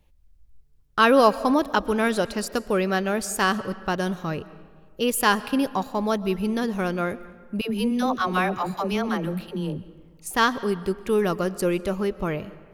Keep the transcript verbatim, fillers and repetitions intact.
আৰু অসমত আপোনাৰ যথেষ্ট পৰিমাণৰ চাহ উৎপাদন হয় এই চাহখিনি অসমত বিভিন্ন ধৰণৰ বিভিন্ন আমাৰ অসমীয়া মানুহখিনিয়ে চাহ উদ্যোগটোৰ লগত জড়িত হৈ পৰে